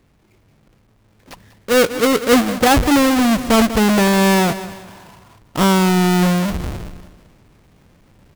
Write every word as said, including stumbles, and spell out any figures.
It, it, it's definitely something that um,